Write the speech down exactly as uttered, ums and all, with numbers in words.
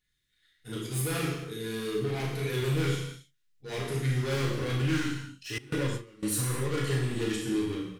Yani kızlar e, bu artık evlenir, bu artık bir yuva kurabilir şeyine bakıyorlar. İnsanlar o da kendini geliştiriyordu.